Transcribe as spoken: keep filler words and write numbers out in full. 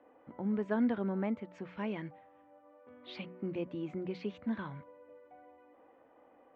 Um besondere Momente zu feiern, schenken wir diesen Geschichten Raum.